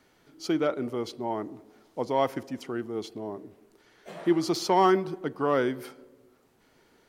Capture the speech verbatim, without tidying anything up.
See that in verse nine, Isaiah fifty-three, verse nine. He was assigned a grave